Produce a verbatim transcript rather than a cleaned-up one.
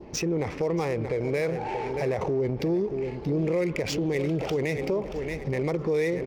siendo una forma de entender a la juventud y un rol que asume el INJU en esto, en el marco de